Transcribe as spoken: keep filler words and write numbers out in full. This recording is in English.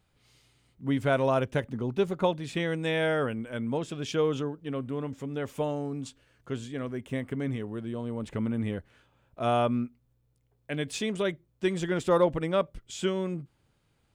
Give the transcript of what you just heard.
We've had a lot of technical difficulties here and there, and, and most of the shows are, you know, doing them from their phones because, you know, they can't come in here. We're the only ones coming in here. Um, and it seems like things are going to start opening up soon.